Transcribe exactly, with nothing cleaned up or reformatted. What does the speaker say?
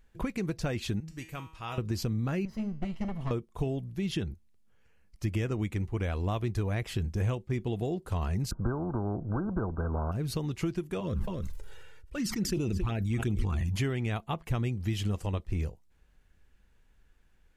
Quick invitation to become part of this amazing beacon of hope called Vision. Together we can put our love into action to help people of all kinds build or rebuild their lives on the truth of God. Please consider the part you can play during our upcoming Vision-a-thon appeal.